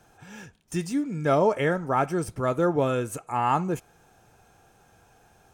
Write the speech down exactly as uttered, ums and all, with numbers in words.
Did you know Aaron Rodgers' brother was on the